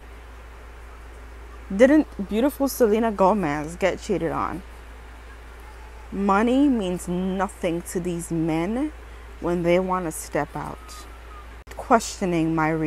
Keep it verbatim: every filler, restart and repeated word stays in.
Didn't beautiful Selena Gomez get cheated on? Money means nothing to these men when they want to step out. Questioning my